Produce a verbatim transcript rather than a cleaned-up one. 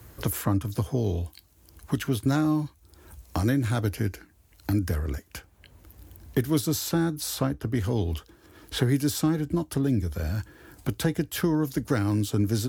the front of the hall, which was now uninhabited and derelict. It was a sad sight to behold, so he decided not to linger there, but take a tour of the grounds and visit